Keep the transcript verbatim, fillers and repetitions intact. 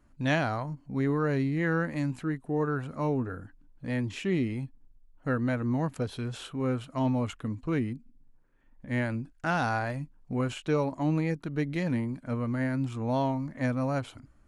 Now we were a year and three quarters older, and she, her metamorphosis was almost complete, and I was still only at the beginning of a man's long adolescence.